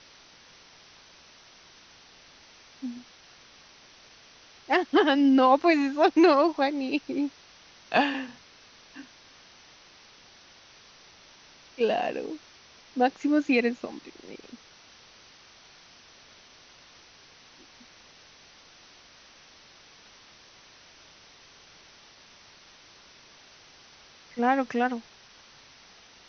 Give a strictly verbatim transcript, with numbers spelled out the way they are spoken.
No, pues eso no, Juani. Claro. Máximo si eres hombre. Claro, claro.